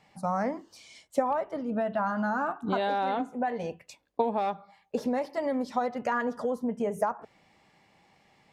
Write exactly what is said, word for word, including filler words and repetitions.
sollen. Für heute, liebe Dana, habe ja. ich mir das überlegt. Oha. Ich möchte nämlich heute gar nicht groß mit dir sappeln.